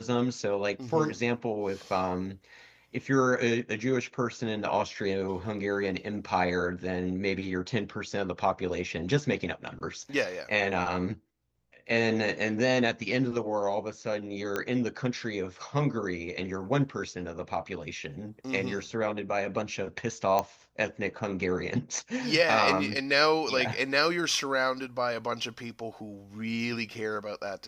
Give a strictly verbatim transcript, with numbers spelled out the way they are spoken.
So like, mm-hmm. for example, if um, if you're a, a Jewish person in the Austro-Hungarian Empire, then maybe you're ten percent of the population, just making up numbers. Yeah, yeah. And um, and and then at the end of the war, all of a sudden you're in the country of Hungary and you're one percent of the population, mm-hmm. and you're surrounded by a bunch of pissed off ethnic Hungarians. Yeah, um, and, and now like yeah. and now you're surrounded by a bunch of people who really care about that